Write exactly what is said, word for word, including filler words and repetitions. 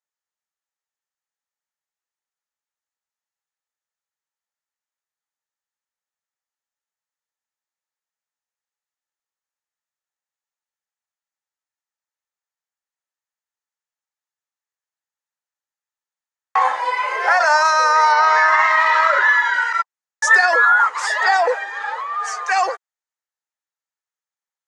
Stealth! Stealth! Stealth!